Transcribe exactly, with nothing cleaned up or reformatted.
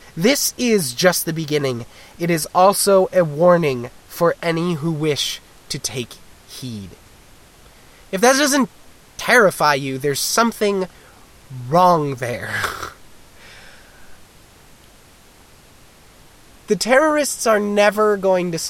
This is just the beginning. It is also a warning for any who wish to take heed. If that doesn't terrify you, there's something wrong there. The terrorists are never going to